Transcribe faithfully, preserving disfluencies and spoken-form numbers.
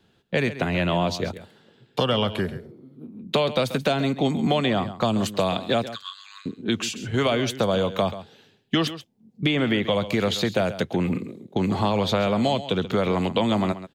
Erittäin hieno asia. Todellakin. Toivottavasti tämä niin kuin monia kannustaa jatkamaan. Yksi hyvä ystävä, joka just viime viikolla kirjoisi sitä, että kun, kun haluaisi ajella moottoripyörällä, mutta ongelmana